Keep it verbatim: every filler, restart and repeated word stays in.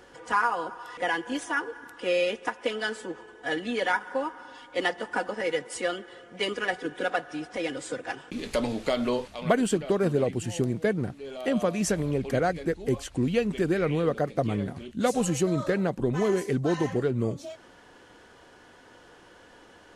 Estado garantizan que éstas tengan su liderazgo en altos cargos de dirección dentro de la estructura partidista y en los órganos. Estamos buscando... Varios sectores de la oposición interna enfatizan en el carácter excluyente de la nueva Carta Magna. La oposición interna promueve el voto por el no.